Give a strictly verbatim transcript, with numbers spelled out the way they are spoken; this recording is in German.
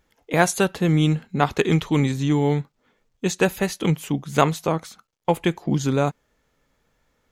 Erster Termin nach der Inthronisierung ist der Festumzug samstags auf der Kusela.